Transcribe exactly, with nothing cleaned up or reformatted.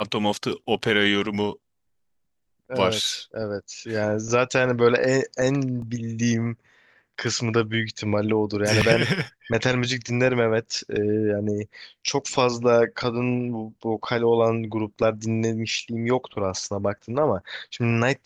Phantom of the Opera yorumu Evet, var. evet. Yani zaten böyle en, en bildiğim kısmı da büyük ihtimalle odur. Yani ben metal müzik dinlerim, evet. Ee, yani çok fazla kadın vo- vokali olan gruplar dinlemişliğim yoktur aslında baktığında, ama şimdi Night